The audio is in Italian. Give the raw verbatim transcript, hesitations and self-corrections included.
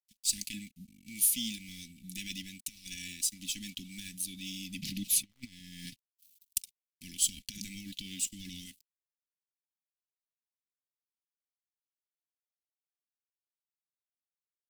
se anche il, un film deve diventare semplicemente un mezzo di, di produzione, non lo so, perde molto il suo valore.